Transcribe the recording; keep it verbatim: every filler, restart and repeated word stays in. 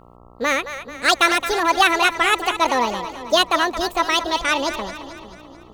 मां आई कामाक्षी महोदया हमरा पांच चक्कर दौड़ैलन किया त हम ठीक से पाइट में ठाड़ नहीं छलै।